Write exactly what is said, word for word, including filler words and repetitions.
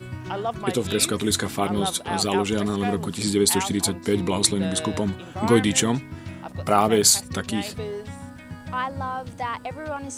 Je to v grécko-katolícka farnosť založená v roku tisícdeväťstoštyridsaťpäť blahoslavným biskupom Gojdičom práve z takých